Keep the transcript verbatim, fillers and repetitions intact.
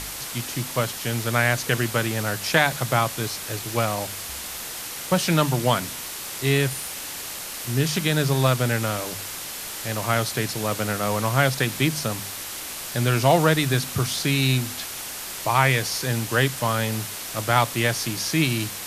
ask you two questions, and I ask everybody in our chat about this as well. Question number one, if Michigan is eleven and oh and Ohio State's eleven and oh and Ohio State beats them, and there's already this perceived bias and grapevine about the S E C,